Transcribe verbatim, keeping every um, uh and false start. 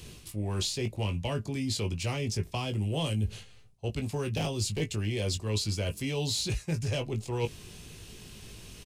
for Saquon Barkley. So the Giants at five and one, hoping for a Dallas victory. As gross as that feels, that would throw